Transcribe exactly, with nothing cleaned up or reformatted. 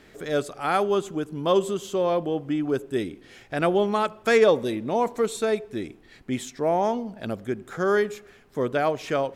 As I was with Moses, so I will be with thee. And I will not fail thee, nor forsake thee. Be strong and of good courage, for thou shalt